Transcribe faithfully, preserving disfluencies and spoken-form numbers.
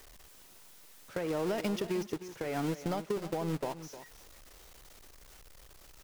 Crayola introduced its crayons not with one box,